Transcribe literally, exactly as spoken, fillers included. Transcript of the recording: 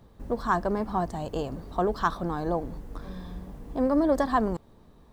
ลูกค้าก็ไม่พอใจเอมเพราะลูกค้าเขาน้อยลงเอมก็ไม่รู้จะทำยังไง